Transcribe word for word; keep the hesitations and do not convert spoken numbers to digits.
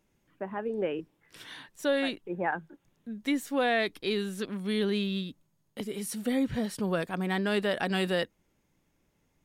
for having me. So this work is really, it's very personal work. I mean, I know that I know that